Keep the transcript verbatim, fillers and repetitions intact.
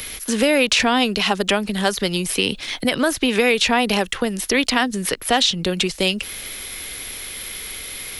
It's very trying to have a drunken husband, you see, and it must be very trying to have twins three times in succession, don't you think?